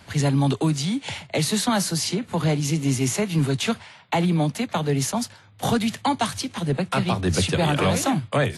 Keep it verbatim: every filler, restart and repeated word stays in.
l'entreprise allemande Audi. Elles se sont associées pour réaliser des essais d'une voiture alimentée par de l'essence produite en partie par des bactéries. Ah, par des bactéries. Super intéressant. Alors, ouais.